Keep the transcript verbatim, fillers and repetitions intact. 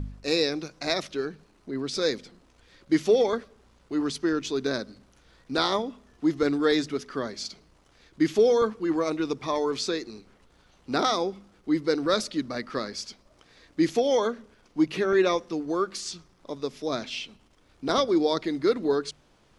and after we were saved. Before, we were spiritually dead. Now, we've been raised with Christ. Before, we were under the power of Satan. Now, we've been rescued by Christ. Before, we carried out the works of the flesh. Now we walk in good works